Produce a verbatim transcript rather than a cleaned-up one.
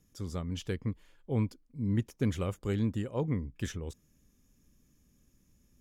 zusammenstecken und mit den Schlafbrillen die Augen geschlossen.